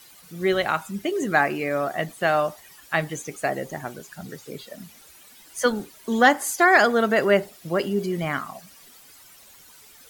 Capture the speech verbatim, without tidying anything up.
really awesome things about you. And so I'm just excited to have this conversation. So let's start a little bit with what you do now.